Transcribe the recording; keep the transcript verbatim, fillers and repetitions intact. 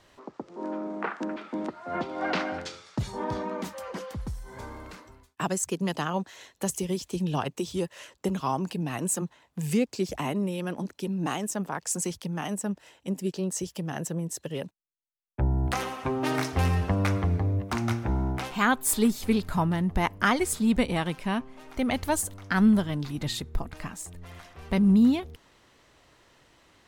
Aber es geht mir darum, dass die richtigen Leute hier den Raum gemeinsam wirklich einnehmen und gemeinsam wachsen, sich gemeinsam entwickeln, sich gemeinsam inspirieren. Herzlich willkommen bei Alles Liebe Erika, dem etwas anderen Leadership-Podcast. Bei mir